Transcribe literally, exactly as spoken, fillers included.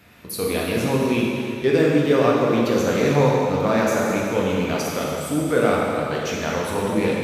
Otcovia nezhodli, jeden videl ako víťaza jeho, dvaja sa priklonili na stranu súpera a väčšina rozhoduje.